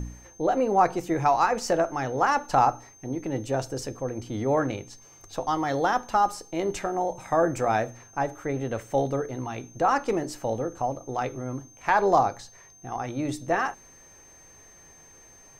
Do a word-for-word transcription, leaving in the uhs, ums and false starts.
Let me walk you through how I've set up my laptop, and you can adjust this according to your needs. So on my laptop's internal hard drive, I've created a folder in my Documents folder called Lightroom Catalogs. Now I use that